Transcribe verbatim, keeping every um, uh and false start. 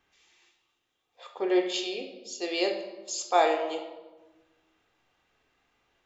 включи свет в спальне